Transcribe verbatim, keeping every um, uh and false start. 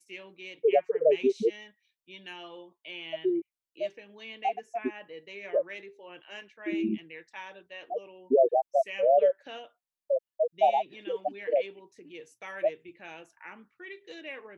still get information, you know, and if and when they decide that they are ready for an entree and they're tired of that little sampler cup, then, you know, we're able to get started because I'm pretty good at